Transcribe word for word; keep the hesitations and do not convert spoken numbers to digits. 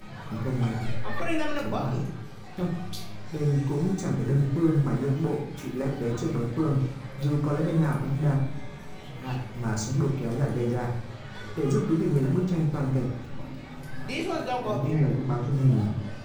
Apa yang namanya bang? Nên cũng chẳng phải đơn phương mà lương bộ chỉ lệnh đến trước đối phương, dù có lẽ bên nào cũng đang mà xung đột kéo lại gây ra. Để giúp quý vị nhìn bức tranh toàn cảnh, đây là thông báo cho mình